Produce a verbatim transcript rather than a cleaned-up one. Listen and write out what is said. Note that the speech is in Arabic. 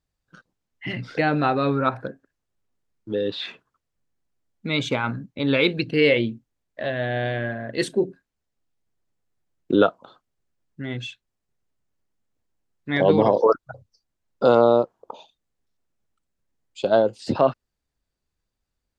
جمع بقى براحتك. ماشي. ماشي يا عم، اللعيب بتاعي آه اسكو. لا. ماشي. ما طب دورك. هقول. آه مش عارف صح.